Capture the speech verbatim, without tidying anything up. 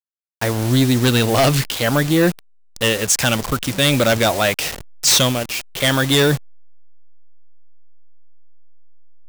I really, really love camera gear. It's kind of a quirky thing, but I've got like so much camera gear.